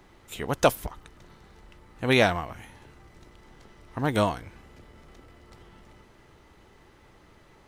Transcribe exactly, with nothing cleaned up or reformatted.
Here, what the fuck? Let me get out of my way. Where am I going?